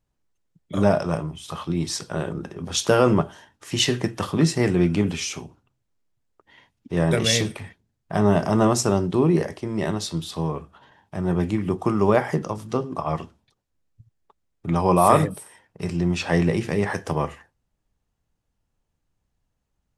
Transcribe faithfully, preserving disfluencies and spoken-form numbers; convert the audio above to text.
لا لا، مش تخليص. أنا بشتغل مع في شركة تخليص، هي اللي بتجيب لي الشغل. يعني تمام. الشركة، أنا أنا مثلا دوري أكني أنا سمسار. أنا بجيب لكل واحد أفضل عرض، اللي هو فاهم. العرض اللي مش هيلاقيه في أي حتة بره.